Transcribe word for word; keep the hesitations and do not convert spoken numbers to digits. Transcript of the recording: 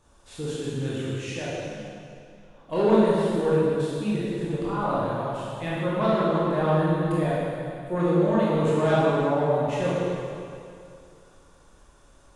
Sisters Mildred shuddered. Owen escorted Miss Edith to the pilot house, and her mother went down into the cabin, for the morning was rather long and chilly.